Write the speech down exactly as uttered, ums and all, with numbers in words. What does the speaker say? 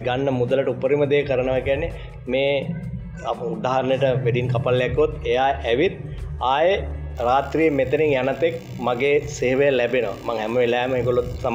ගන්න මුදලට උපරිම දේ කරනවා කියන්නේ මේ උදාහරණයට වෙඩින් කපල් එකකොත් එයා ඇවිත් ආයේ රාත්‍රියේ මෙතනින් යනතෙක් මගේ සේවය ලැබෙනවා. මම හැම වෙලාවෙම ඒගොල්ලෝ